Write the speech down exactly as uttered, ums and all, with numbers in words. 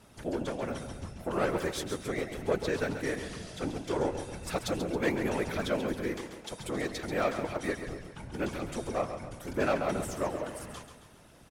보건정원은 코로나십구 백신 접종의 두 번째 단계 전국적으로 사천오백 명의 가정의들이 접종에 참여하기로 합의했고 이는 당초보다 두 배나 많은 수라고 말했습니다.